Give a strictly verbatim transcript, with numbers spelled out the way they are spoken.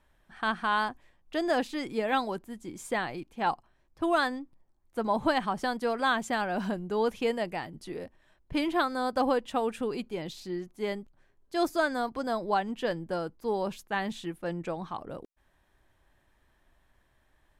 哈哈，真的是也让我自己吓一跳，突然怎么会好像就落下了很多天的感觉。平常呢都会抽出一点时间，就算呢不能完整的做三十分钟好了。